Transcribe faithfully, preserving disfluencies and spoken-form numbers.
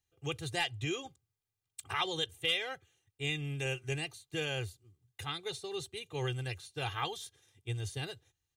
what does that do? How will it fare in uh, the next uh, Congress, so to speak, or in the next uh, House, in the Senate?